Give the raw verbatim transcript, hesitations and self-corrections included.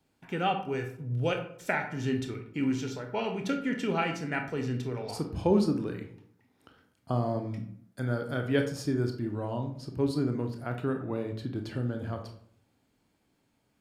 it up with what factors into it. He was just like, well, we took your two heights and that plays into it a lot. Supposedly, um, and I've yet to see this be wrong, supposedly the most accurate way to determine how